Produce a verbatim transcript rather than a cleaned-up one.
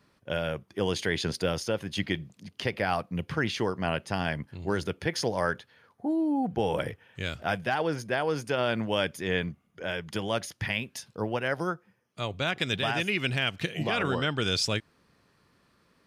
uh, illustration stuff, stuff that you could kick out in a pretty short amount of time. Mm-hmm. Whereas the pixel art, whoo boy, yeah, uh, that was that was done what in uh, Deluxe Paint or whatever. Oh, back in the day, Last, they didn't even have. You got to remember this, like.